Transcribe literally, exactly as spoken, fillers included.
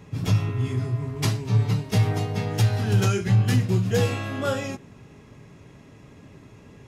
nhiều. Lời biệt ly buồn đêm mây